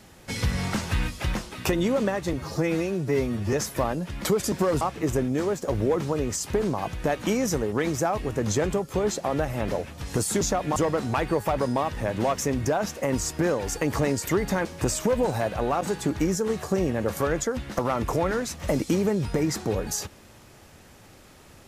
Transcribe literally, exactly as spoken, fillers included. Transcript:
Can you imagine cleaning being this fun? Twisted Pros Mop is the newest award-winning spin mop that easily wrings out with a gentle push on the handle. The Super Shout absorbent microfiber mop head locks in dust and spills and cleans three times. The swivel head allows it to easily clean under furniture, around corners, and even baseboards.